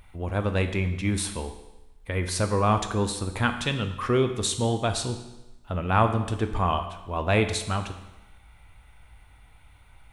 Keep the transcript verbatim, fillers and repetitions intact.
whatever they deemed useful, gave several articles to the captain and crew of the small vessel, and allowed them to depart while they dismounted.